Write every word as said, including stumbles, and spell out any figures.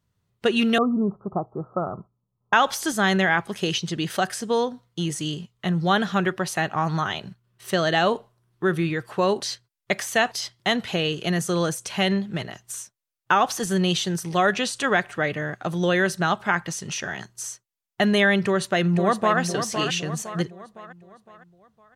but you know you need to protect your firm. Alps designed their application to be flexible, easy, and one hundred percent online. Fill it out, review your quote, accept, and pay in as little as ten minutes. Alps is the nation's largest direct writer of lawyers' malpractice insurance, and they are endorsed by more endorsed bar by associations more bar, than... More bar, more bar, more bar.